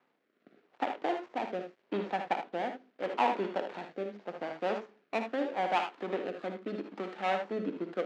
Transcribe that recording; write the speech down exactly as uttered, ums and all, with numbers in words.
Factors such as infrastructure and outdated customs processes often add up to make a confidentiality difficult.